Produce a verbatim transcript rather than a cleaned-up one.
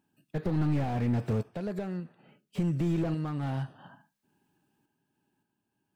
itong nangyari na to, talagang hindi lang mga